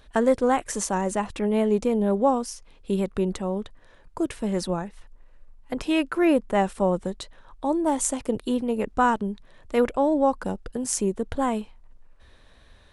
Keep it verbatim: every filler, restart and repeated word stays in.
A little exercise after an early dinner was, he had been told, good for his wife, and he agreed therefore that, on their second evening at Baden, they would all walk up and see the play.